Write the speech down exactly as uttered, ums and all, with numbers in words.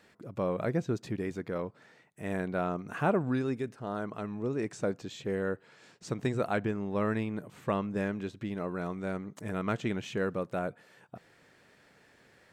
about, I guess it was two days ago, and um, had a really good time. I'm really excited to share some things that I've been learning from them, just being around them, and I'm actually going to share about that.